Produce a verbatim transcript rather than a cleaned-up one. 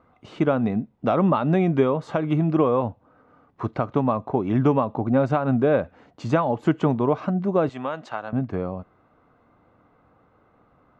희라님, 나름 만능인데요. 살기 힘들어요. 부탁도 많고 일도 많고 그냥 사는데 지장 없을 정도로 한두 가지만 잘하면 돼요.